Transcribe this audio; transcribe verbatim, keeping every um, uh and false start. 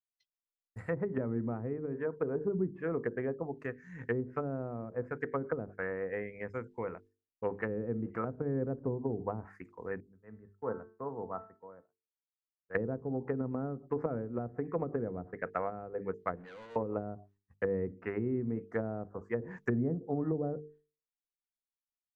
Ya me imagino yo, pero eso es muy chulo, que tenga como que esa, ese tipo de clase en esa escuela. Porque en mi clase era todo básico, en, en mi escuela, todo básico era. Era como que nada más, tú sabes, las cinco materias básicas, estaba lengua española, eh, química, social, tenían un lugar